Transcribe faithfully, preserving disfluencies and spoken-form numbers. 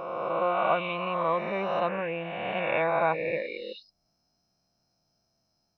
uh, mini military submarine and aircraft carriers.